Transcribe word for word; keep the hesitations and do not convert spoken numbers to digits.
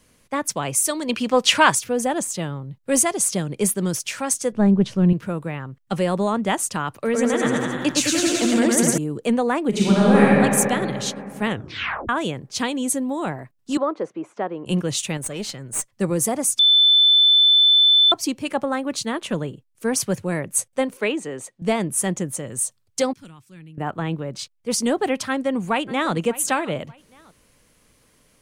That's why so many people trust Rosetta Stone. Rosetta Stone is the most trusted language learning program, available on desktop or as an app. It truly immerses you in the language you want to learn, like Spanish, French, Italian, Chinese, and more. You won't just be studying English translations. The Rosetta Stone helps you pick up a language naturally, first with words, then phrases, then sentences. Don't put off learning that language. There's no better time than right now to get started.